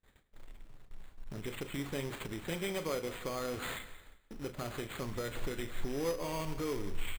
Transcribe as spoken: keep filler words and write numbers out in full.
And just a few things to be thinking about as far as the passage from verse thirty-four on goes.